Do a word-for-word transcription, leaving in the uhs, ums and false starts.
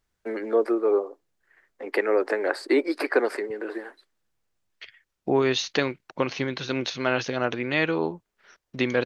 No dudo en que no lo tengas. ¿Y, y qué conocimientos tienes? Pues tengo conocimientos de muchas maneras de ganar dinero, de invertir